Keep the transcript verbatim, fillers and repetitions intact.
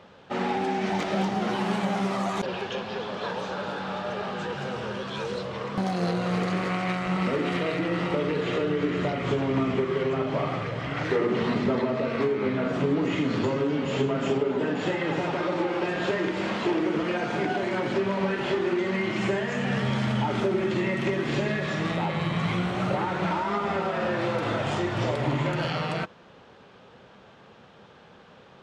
Znowu atakuje, ponieważ musi zwolnić, trzymać się wewnętrznej, jest atak od wewnętrznej, który Wysomiarski przegrał w tym momencie drugie miejsce, a kto będzie nie pierwsze? Tak, tak, ale za szybko opuszczone.